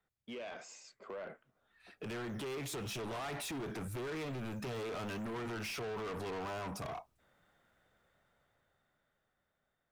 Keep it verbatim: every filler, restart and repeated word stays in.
Yes, correct. They're engaged on July second at the very end of the day on the northern shoulder of Little Round Top.